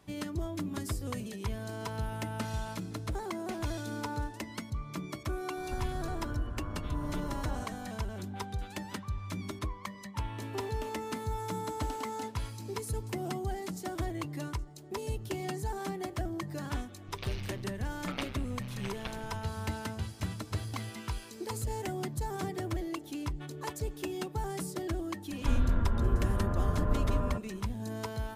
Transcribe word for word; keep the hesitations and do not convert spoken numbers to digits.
neman masoyiya. Bisa kowace harka ni ke zana ɗauka, kan kadara da dukiya da sarauta da mulki a ciki ba su loki.